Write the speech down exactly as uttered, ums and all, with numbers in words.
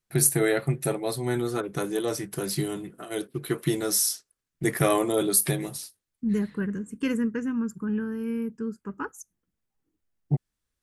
Pues te voy a contar más o menos a detalle la situación, a ver tú qué opinas de cada uno de los temas. De acuerdo. Si quieres, empecemos con lo de tus papás.